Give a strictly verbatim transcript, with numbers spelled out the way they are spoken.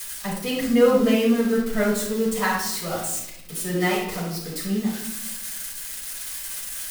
I think no blame or reproach will attach to us if the night comes between us.